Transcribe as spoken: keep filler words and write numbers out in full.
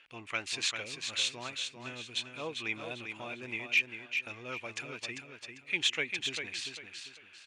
Don Francisco, Don Francisco, a slight, slight nervous, nervous elderly man of high lineage and low vitality, came straight to business.